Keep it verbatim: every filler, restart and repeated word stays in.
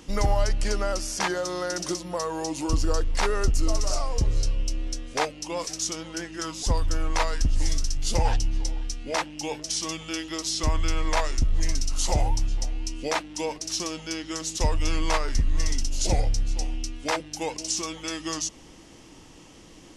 No, I cannot see a lame cause my Rolls Royce got curtains. Woke up to niggas talking like me talk. Woke up to niggas sounding like me talk. Woke up to niggas talking like me talk. Woke up to niggas